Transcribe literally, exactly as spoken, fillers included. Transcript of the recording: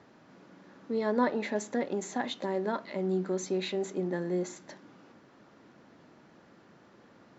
We are not interested in such dialogue and negotiations in the least.